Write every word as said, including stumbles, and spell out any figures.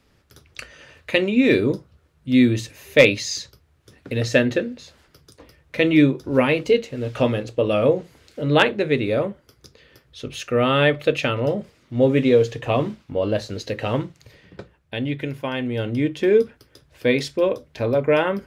Can you use face in a sentence? Can you write it in the comments below? And like the video, subscribe to the channel, more videos to come, more lessons to come. And you can find me on YouTube, Facebook, Telegram,